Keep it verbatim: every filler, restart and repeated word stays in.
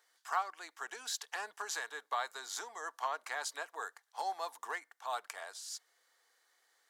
Proudly produced and presented by the Zoomer Podcast Network, home of great podcasts.